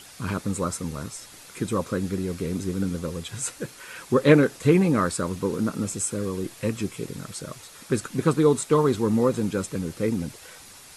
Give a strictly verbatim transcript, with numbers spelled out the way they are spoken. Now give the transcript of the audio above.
uh, happens less and less. Kids are all playing video games, even in the villages. We're entertaining ourselves, but we're not necessarily educating ourselves. Because the old stories were more than just entertainment.